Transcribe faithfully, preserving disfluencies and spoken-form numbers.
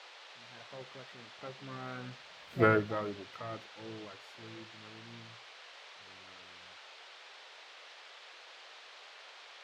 I had a whole collection of Pokemon. Very valuable cards, all like sleeves, you know what I mean?